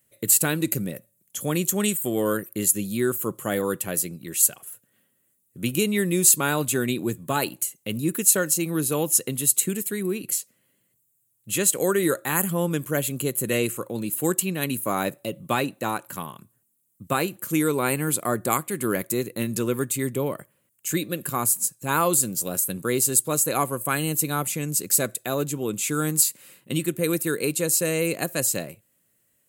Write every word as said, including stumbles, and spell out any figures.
It's time to commit. twenty twenty-four is the year for prioritizing yourself. Begin your new smile journey with Byte, and you could start seeing results in just two to three weeks. Just order your at-home impression kit today for only fourteen ninety-five at byte dot com. Byte clear liners are doctor-directed and delivered to your door. Treatment costs thousands less than braces, plus they offer financing options, accept eligible insurance, and you could pay with your H S A, F S A.